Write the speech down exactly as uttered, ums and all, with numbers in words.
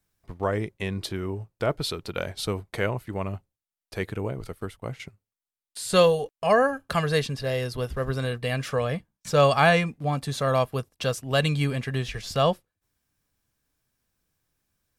right into the episode today. So, Kale, if you want to take it away with our first question. So, our conversation today is with Representative Dan Troy. So, I want to start off with just letting you introduce yourself.